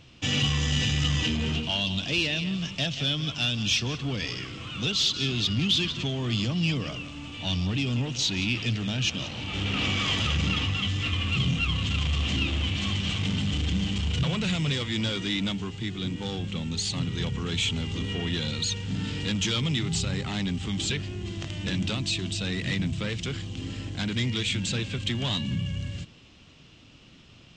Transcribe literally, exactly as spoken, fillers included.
On A M, F M, and shortwave, this is Music for Young Europe on Radio North Sea International. I wonder how many of you know the number of people involved on this side of the operation over the four years. In German, you would say eenenfünfzig. In Dutch, you would say eenenvijftig. And in English, you'd say fifty-one.